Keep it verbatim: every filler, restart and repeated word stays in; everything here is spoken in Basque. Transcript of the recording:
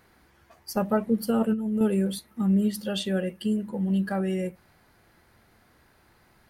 Zapalkuntza horren ondorioz, administrazioarekin, komunikabideekin eta erakundeekin ere arazoak izan dituzte.